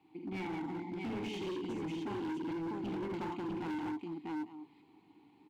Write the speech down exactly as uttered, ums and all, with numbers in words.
Now, he or she is responsible for what we're talking about.